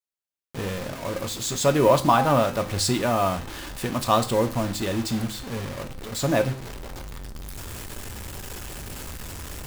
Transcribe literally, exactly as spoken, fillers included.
Øh, og og så, så er det jo også mig, der, der placerer femogtredive story points i alle teams, øh, og, og sådan er det.